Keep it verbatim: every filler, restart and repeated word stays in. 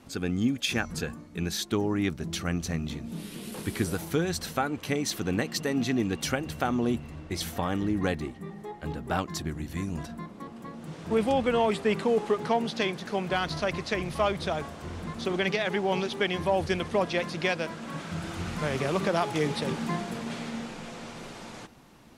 of a new chapter in the story of the Trent engine, because the first fan case for the next engine in the Trent family is finally ready and about to be revealed. We've organised the corporate comms team to come down to take a team photo, so we're going to get everyone that's been involved in the project together. There you go, look at that beauty.